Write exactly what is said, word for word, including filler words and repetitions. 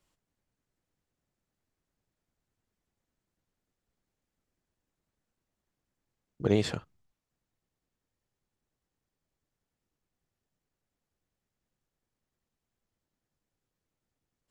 Buenísimo.